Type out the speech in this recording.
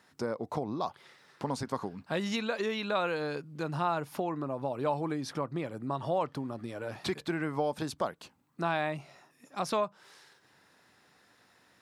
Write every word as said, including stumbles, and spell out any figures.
och kolla på någon situation. Jag gillar, jag gillar den här formen av V A R. Jag håller ju såklart med det. Man har tonat ner det. Tyckte du det var frispark? Nej. Alltså,